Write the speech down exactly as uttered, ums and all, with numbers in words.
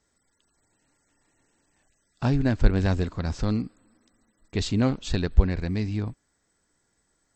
Hay una enfermedad del corazón que si no se le pone remedio,